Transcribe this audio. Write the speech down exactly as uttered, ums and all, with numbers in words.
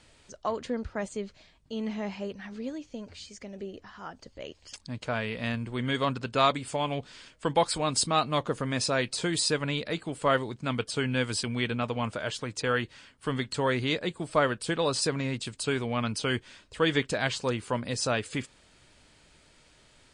It's ultra impressive in her heat, and I really think she's going to be hard to beat. Okay, and we move on to the Derby final from box one. Smart Knocker from S A, two seventy. Equal favourite with number two, Nervous and Weird. Another one for Ashley Terry from Victoria here. Equal favourite, two dollars seventy each of two, the one and two. Three Victor Ashley from S A, fifty.